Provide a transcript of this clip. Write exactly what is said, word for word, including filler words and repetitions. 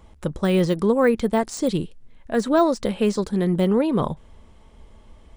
The play is a glory to that city, as well as to Hazleton and Ben Remo.